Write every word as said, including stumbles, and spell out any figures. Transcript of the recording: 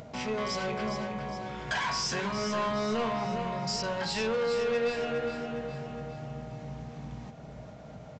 Feels like I'm sitting all alone inside you.